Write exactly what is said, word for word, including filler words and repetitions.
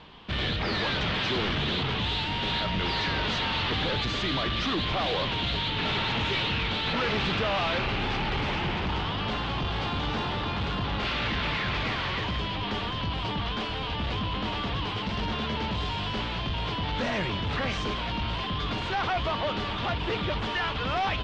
I want to join you. I have no choice. Prepare to see my true power. Ready to die. Very impressive. Starborn! I think I'm starting to like